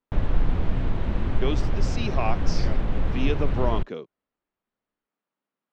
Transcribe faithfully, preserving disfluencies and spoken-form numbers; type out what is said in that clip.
Goes to the Seahawks via the Broncos.